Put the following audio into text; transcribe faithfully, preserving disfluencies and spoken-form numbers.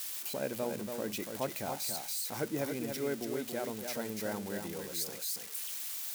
Player Development Project podcast. I hope you're having an enjoyable week out on the training ground wherever you're listening.